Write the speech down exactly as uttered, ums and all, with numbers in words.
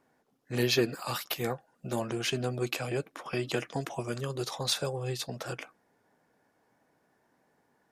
Les gènes archéens dans le génome eucaryote pourraient également provenir de transfert horizontal.